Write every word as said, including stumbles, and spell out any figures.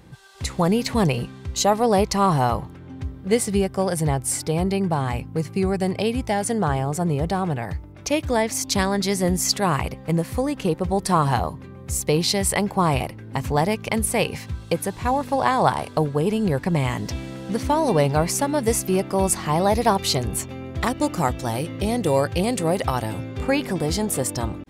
twenty twenty Chevrolet Tahoe. This vehicle is an outstanding buy with fewer than eighty thousand miles on the odometer. Take life's challenges in stride in the fully capable Tahoe. Spacious and quiet, athletic and safe, it's a powerful ally awaiting your command. The following are some of this vehicle's highlighted options: Apple CarPlay and or Android Auto, pre-collision system,